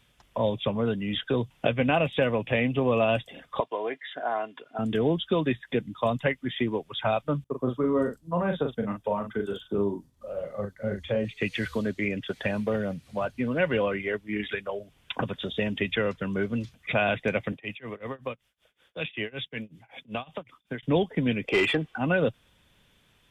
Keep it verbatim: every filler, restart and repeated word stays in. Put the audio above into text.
all summer, the new school. I've been at it several times over the last couple of weeks, and, and the old school used to get in contact to see what was happening, because we were, none of us has been informed who the school uh, or our child's teacher's going to be in September and what, you know, every other year we usually know if it's the same teacher, if they're moving class to a different teacher, whatever, but this year it's been nothing. There's no communication, any of it.